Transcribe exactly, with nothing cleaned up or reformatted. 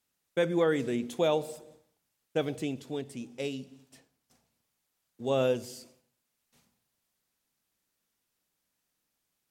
February the twelfth, seventeen twenty-eight was